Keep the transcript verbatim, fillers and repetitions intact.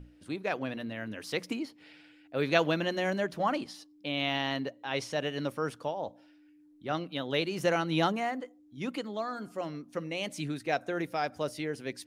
We've got women in there in their sixties, and we've got women in there in their twenties. And I said it in the first call. Young, you know, ladies that are on the young end, you can learn from, from Nancy, who's got thirty-five plus years of experience.